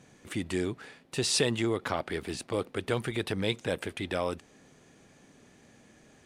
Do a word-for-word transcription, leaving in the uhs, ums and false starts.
if you do, to send you a copy of his book. But don't forget to make that fifty dollars